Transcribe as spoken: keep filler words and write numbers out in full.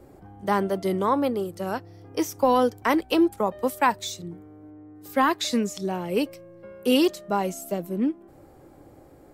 then the denominator is called an improper fraction. Fractions like eight by seven,